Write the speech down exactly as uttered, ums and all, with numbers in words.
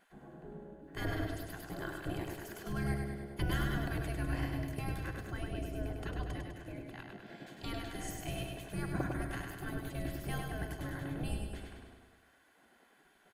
Then I'm just dusting off the excess color, and now I'm going to go ahead and clear cap play using a double tip clear gel. And at this stage, we are powder that's going to fill in the color underneath.